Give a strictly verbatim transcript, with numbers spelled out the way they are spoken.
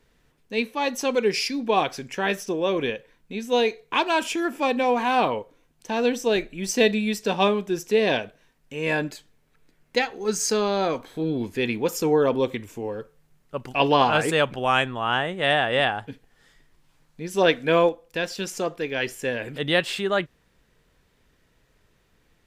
Then he finds some in her shoebox and tries to load it. And he's like, I'm not sure if I know how. Tyler's like, you said you used to hunt with his dad. And that was, uh, ooh, Vinny, what's the word I'm looking for? A, bl- a lie. I would say a blind lie. Yeah, yeah. He's like, no, that's just something I said. And yet she, like,